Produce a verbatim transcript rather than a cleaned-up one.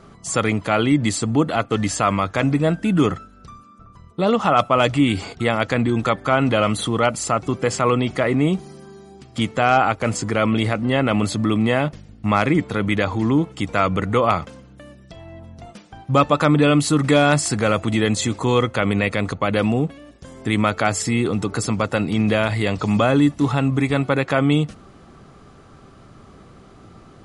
seringkali disebut atau disamakan dengan tidur. Lalu hal apa lagi yang akan diungkapkan dalam surat satu Tesalonika ini? Kita akan segera melihatnya, namun sebelumnya, mari terlebih dahulu kita berdoa. Bapa kami dalam surga, segala puji dan syukur kami naikkan kepadamu. Terima kasih untuk kesempatan indah yang kembali Tuhan berikan pada kami